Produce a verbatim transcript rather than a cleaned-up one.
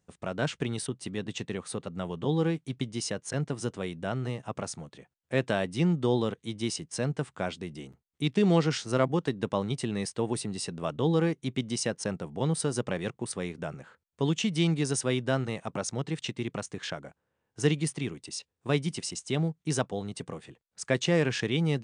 в продаж принесут тебе до четырёхсот одного доллара и пятидесяти центов за твои данные о просмотре. Это один доллар и десять центов каждый день. И ты можешь заработать дополнительные сто восемьдесят два доллара и пятьдесят центов бонуса за проверку своих данных. Получи деньги за свои данные о просмотре в четыре простых шага. Зарегистрируйтесь, войдите в систему и заполните профиль. Скачай расширение